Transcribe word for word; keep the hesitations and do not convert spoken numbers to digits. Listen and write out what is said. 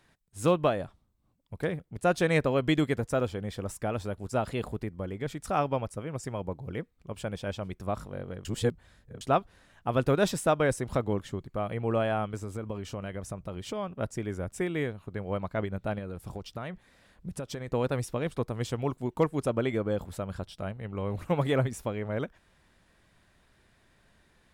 זאת בעיה, אוקיי? מצד שני, אתה רואה בדיוק את הצד השני של הסקאלה, שזו הקבוצה הכי איכותית בליגה, שהיא צריכה ארבע מצבים, לשים ארבע גולים, לא משנה שהיה שם מטווח ושושב בשלב, אבל אתה יודע שסבא ישים לך גול כשהוא טיפה, אם הוא לא היה מזלזל בראשון, היה גם שם את הראשון, והצילי זה הצילי, אנחנו יודעים, רואה מכבי נתניה זה לפחות שתיים, מצד שני, אתה רואה את המספרים שלו, אתה מבין שמול כל קבוצה בליגה בערך הוא שם אחד שתיים, אם לא, הוא לא מגיע למספרים האלה.